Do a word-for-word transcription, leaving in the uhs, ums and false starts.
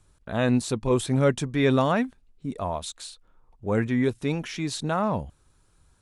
"And supposing her to be alive," he asks, "where do you think she is now?"